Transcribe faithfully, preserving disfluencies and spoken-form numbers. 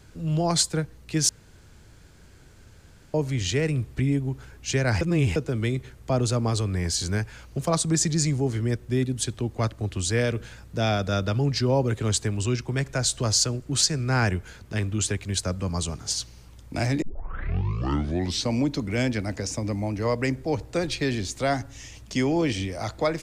mostra que esse gera emprego, gera renda também para os amazonenses, né? Vamos falar sobre esse desenvolvimento dele, do setor quatro ponto zero, da, da, da mão de obra que nós temos hoje, como é que está a situação, o cenário da indústria aqui no estado do Amazonas. Na realidade, uma evolução muito grande na questão da mão de obra. É importante registrar que hoje a qualificação